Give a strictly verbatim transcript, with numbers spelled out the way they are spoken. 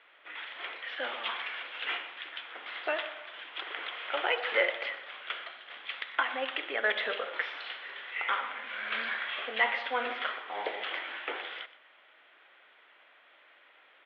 So, but I liked it. I may get the other two books. Um, the next one's called